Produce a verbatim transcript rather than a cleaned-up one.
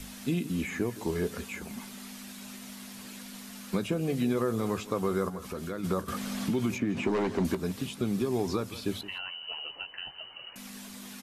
И еще кое о чем. Начальник генерального штаба вермахта Гальдер, будучи человеком педантичным, делал записи в